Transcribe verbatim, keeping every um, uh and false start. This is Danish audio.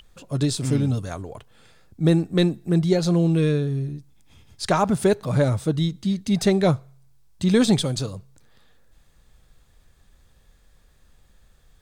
Og det er selvfølgelig mm. noget værre lort. Men, men, men de er altså nogle øh, skarpe fætre her, fordi de, de tænker, de er løsningsorienterede.